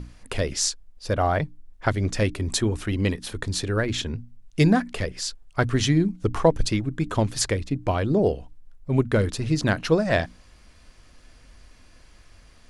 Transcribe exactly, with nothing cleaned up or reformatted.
Case, said I, having taken two or three minutes for consideration. In that case, I presume the property would be confiscated by law and would go to his natural heir.